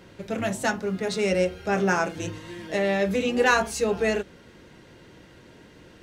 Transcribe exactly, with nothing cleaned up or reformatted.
E per noi è sempre un piacere parlarvi. Eh, vi ringrazio per